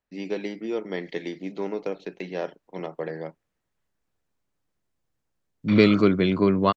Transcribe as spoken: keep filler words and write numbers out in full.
Physically भी और mentally भी, दोनों तरफ से तैयार होना पड़ेगा। बिल्कुल बिल्कुल।